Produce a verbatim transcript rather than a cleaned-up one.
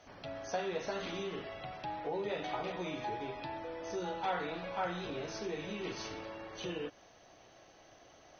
三月三十一日，国务院常务会议决定，自二零二一年四月一日起至